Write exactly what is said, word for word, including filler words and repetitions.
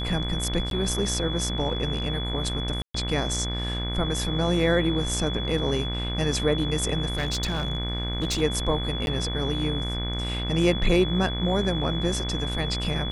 become conspicuously serviceable in the intercourse with the French guests, from his familiarity with southern Italy and his readiness in the French tongue, which he had spoken in his early youth. And he had paid more than one visit to the French camp